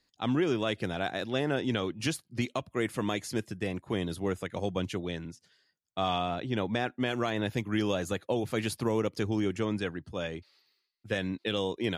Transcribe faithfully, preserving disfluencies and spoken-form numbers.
I'm really liking that. Atlanta, you know, just the upgrade from Mike Smith to Dan Quinn is worth like a whole bunch of wins. Uh, you know, Matt Matt Ryan, I think, realized like, oh, if I just throw it up to Julio Jones every play, then it'll, you know,